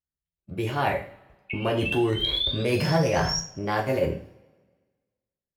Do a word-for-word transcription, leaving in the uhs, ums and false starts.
Bihar, Manipur, Meghalaya, Nagaland.